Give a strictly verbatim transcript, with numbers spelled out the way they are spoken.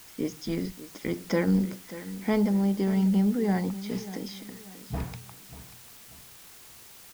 These used return randomly during embryonic gestation.